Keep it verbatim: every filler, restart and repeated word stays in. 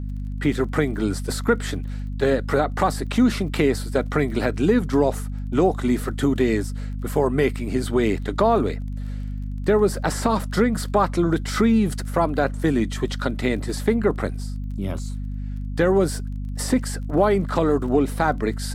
Peter Pringle's description. The pr- prosecution case was that Pringle had lived rough locally for two days before making his way to Galway. There was a soft drinks bottle retrieved from that village which contained his fingerprints. Yes. There was six wine-coloured wool fabrics